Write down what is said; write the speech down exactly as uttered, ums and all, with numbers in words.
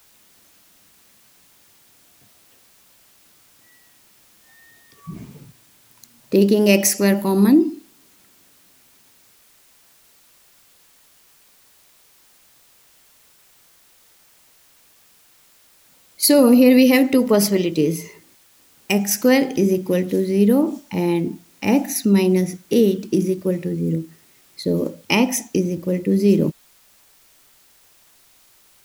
Taking x square common, so here we have two possibilities. X square is equal to zero and x minus eight is equal to zero. So x is equal to zero.